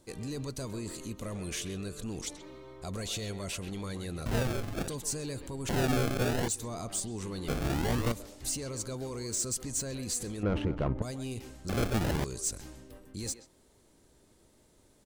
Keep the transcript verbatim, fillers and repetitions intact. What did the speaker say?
для бытовых и промышленных нужд. Обращаем ваше внимание на то, что в целях повышения качества обслуживания клиентов все разговоры со специалистами нашей компании записываются. Если